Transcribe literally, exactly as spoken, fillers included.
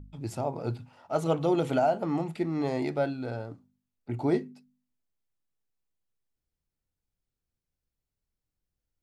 صعب. أصغر دولة في العالم ممكن يبقى ال- الكويت.